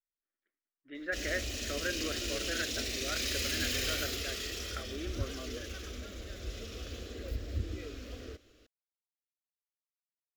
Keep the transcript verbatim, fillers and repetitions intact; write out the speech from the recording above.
Dins d'aquest s'obren dues portes rectangulars que donen accés als habitatges, avui molt malmesos.